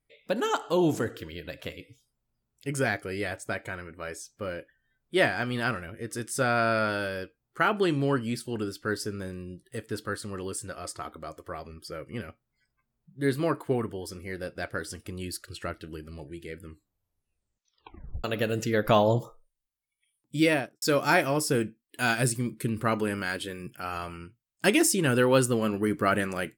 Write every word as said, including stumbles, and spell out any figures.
but not over communicate. Exactly. Yeah, it's that kind of advice. But yeah, I mean, I don't know. It's it's uh probably more useful to this person than if this person were to listen to us talk about the problem. So, you know, there's more quotables in here that that person can use constructively than what we gave them. Want to get into your column? Yeah. So I also, uh, as you can, can probably imagine, um, I guess, you know, there was the one where we brought in like